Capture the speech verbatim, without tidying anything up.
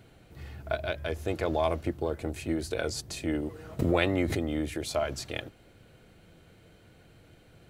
I, I think a lot of people are confused as to when you can use your side scan.